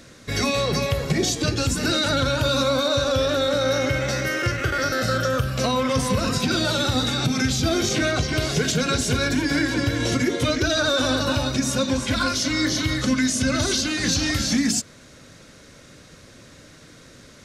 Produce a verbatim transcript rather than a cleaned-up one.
Večeras meni pripada, ti samo kaži, kudi se ražiš.